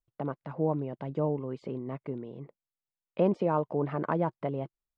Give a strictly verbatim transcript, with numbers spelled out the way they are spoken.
kiinnittämättä huomiota jouluisiin näkymiin. Ensi alkuun hän ajatteli,